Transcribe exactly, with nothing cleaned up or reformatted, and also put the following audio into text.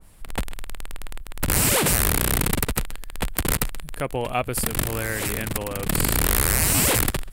A couple opposite polarity envelopes.